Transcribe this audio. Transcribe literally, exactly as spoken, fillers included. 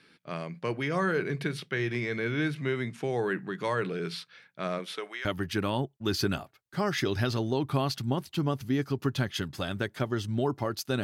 Um, but we are anticipating, and it is moving forward regardless. Uh, so we coverage it all. Listen up. CarShield has a low-cost month-to-month vehicle protection plan that covers more parts than